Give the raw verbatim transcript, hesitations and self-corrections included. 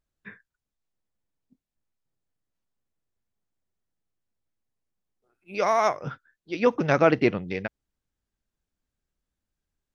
いやー、よく流れてるんで、